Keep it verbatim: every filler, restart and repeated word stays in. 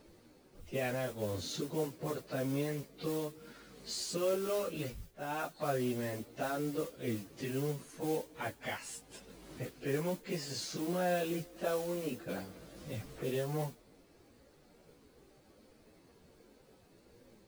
Tiana con su comportamiento solo le está pavimentando el triunfo a Kast. Esperemos que se suma a la lista única. Esperemos